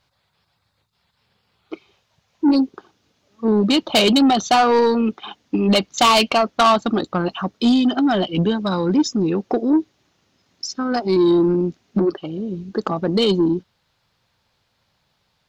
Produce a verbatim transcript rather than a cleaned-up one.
Nhưng ừ, biết thế nhưng mà sao đẹp trai cao to xong lại còn lại học y nữa mà lại đưa vào list người yêu cũ? Sao lại buồn thế? Tôi có vấn đề gì?